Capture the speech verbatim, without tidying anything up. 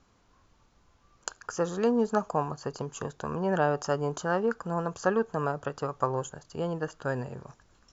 к сожалению знакома с этим чувством. Мне нравится один человек но он абсолютно моя противоположность я недостойна его